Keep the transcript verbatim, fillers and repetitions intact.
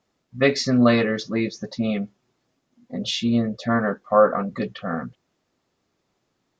Vixen later leaves the team, and she and Turner part on good terms.